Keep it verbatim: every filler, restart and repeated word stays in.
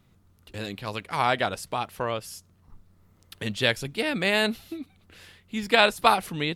And then Cal's like, oh, I got a spot for us. And Jack's like, yeah, man, he's got a spot for me.